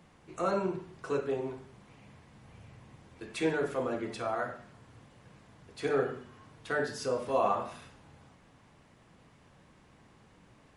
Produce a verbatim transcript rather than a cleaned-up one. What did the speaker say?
unclipping the tuner from my guitar. The tuner turns itself off.